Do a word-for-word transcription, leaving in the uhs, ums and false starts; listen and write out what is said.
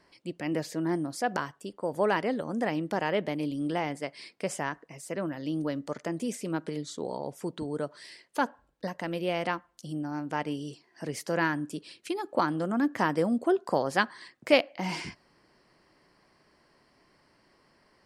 di prendersi un anno sabbatico, volare a Londra e imparare bene l'inglese, che sa essere una lingua importantissima per il suo futuro. Fa la cameriera in vari ristoranti, fino a quando non accade un qualcosa che... Eh,